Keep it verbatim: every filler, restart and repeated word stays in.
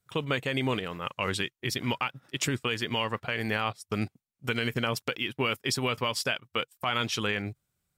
club make any money on that, or is it is it more, truthfully is it more of a pain in the arse than than anything else? But it's worth it's a worthwhile step, but financially and